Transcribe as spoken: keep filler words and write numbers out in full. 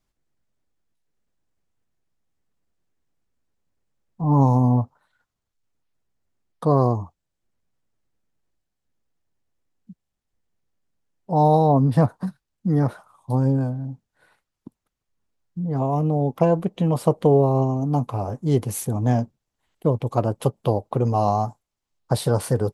ああ、か。ああ、いや、いや、はい。いや、あの、かやぶきの里は、なんかいいですよね。京都からちょっと車走らせる